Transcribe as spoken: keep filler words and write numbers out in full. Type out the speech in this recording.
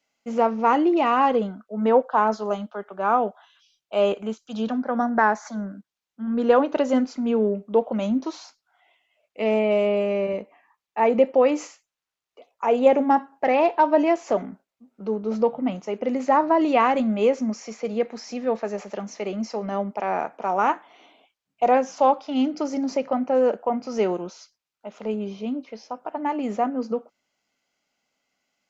avaliarem o meu caso lá em Portugal, é, eles pediram para eu mandar, assim, um milhão e trezentos mil documentos. É, aí depois, aí era uma pré-avaliação do, dos documentos. Aí para eles avaliarem mesmo se seria possível fazer essa transferência ou não para lá, era só quinhentos e não sei quanta, quantos euros. Aí eu falei, gente, é só para analisar meus documentos.